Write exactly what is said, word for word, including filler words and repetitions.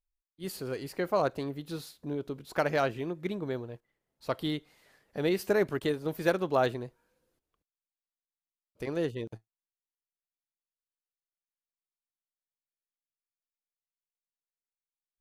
Isso, isso que eu ia falar. Tem vídeos no YouTube dos caras reagindo, gringo mesmo, né? Só que é meio estranho, porque eles não fizeram dublagem, né? Tem legenda.